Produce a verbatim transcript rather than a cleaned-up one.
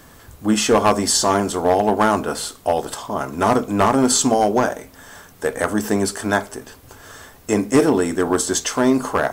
we show how these signs are all around us all the time, not, not in a small way, that everything is connected. In Italy, there was this train crash